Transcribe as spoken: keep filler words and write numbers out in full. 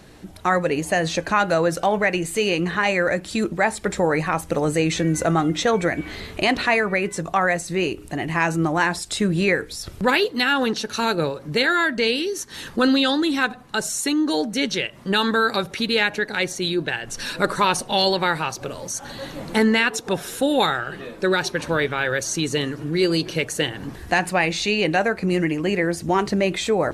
Arwady says Chicago is already seeing higher acute respiratory hospitalizations among children and higher rates of R S V than it has in the last two years. Right now in Chicago, there are days when we only have a single digit number of pediatric I C U beds across all of our hospitals. And that's before the respiratory virus season really kicks in. That's why she and other community leaders want to make sure